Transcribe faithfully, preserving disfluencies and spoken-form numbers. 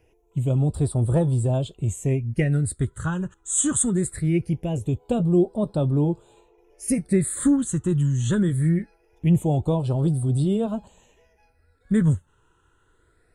Il va montrer son vrai visage et c'est Ganon spectral sur son destrier qui passe de tableau en tableau. C'était fou, c'était du jamais vu. Une fois encore, j'ai envie de vous dire. Mais bon.